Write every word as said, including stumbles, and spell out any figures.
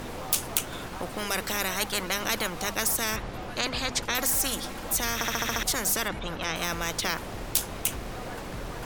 Hukumar kare haƙƙin ɗan adam ta ƙasa N H R C ta cin zarafin 'ya'ya mata.